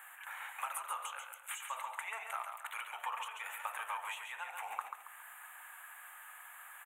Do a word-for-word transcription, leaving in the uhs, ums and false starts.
Bardzo dobrze. W przypadku klienta, który uporczywie wpatrywałby się w jeden punkt,